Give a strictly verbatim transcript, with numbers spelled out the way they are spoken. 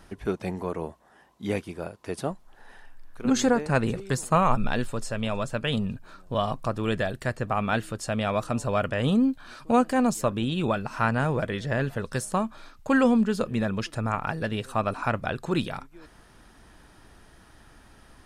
نشرت هذه القصة عام ألف وتسعمائة وسبعين، وقد ولد الكاتب عام ألف وتسعمائة وخمسة وأربعين، وكان الصبي والحانة والرجال في القصة كلهم جزء من المجتمع الذي خاض الحرب الكورية.